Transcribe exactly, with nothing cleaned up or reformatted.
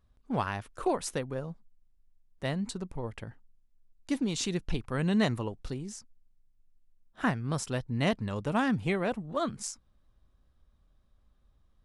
Why, of course they will. Then to the porter. Give me a sheet of paper and an envelope, please. I must let Ned know that I am here at once.